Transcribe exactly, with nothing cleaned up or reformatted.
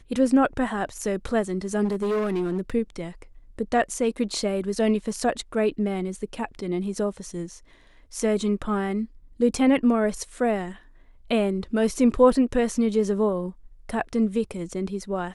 It was not perhaps so pleasant as under the awning on the poop deck, but that sacred shade was only for such great men as the captain and his officers, Surgeon Pine, Lieutenant Maurice Frere, and, most important personages of all, Captain Vickers and his wife.